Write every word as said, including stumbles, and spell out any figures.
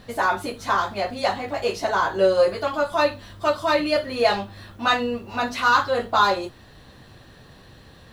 สามสิบฉากเนี่ยพี่อยากให้พระเอกฉลาดเลยไม่ต้องค่อยๆค่อยๆเรียบเรียงมันมันช้าเกินไป